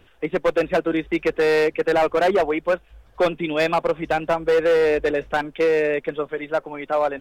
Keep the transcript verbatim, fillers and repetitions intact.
aquest potencial turístic que té, que té l'Alcora, i avui pues, continuem aprofitant també de, de l'estant que, que ens ofereix la Comunitat Valenciana.